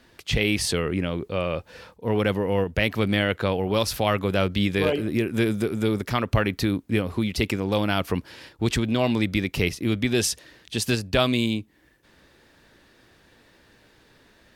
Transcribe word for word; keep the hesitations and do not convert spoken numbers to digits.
Chase or you know uh, or whatever, or Bank of America or Wells Fargo, that would be the right. the, the, the, the the counterparty to you know who you're taking the loan out from, which would normally be the case. It would be this just this dummy